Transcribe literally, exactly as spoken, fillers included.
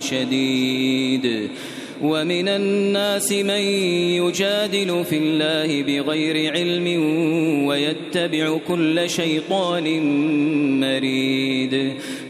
شديد ومن الناس من يجادل في الله بغير علم ويتبع كل شيطان مريد